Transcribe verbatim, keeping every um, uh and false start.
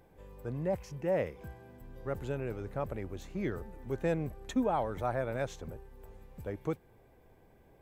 The next day, a representative of the company was here. Within two hours, I had an estimate. They put